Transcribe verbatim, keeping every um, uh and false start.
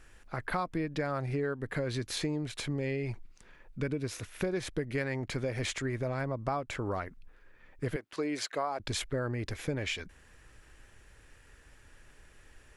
I copy it down here because it seems to me that it is the fittest beginning to the history that I am about to write, if it please God to spare me to finish it.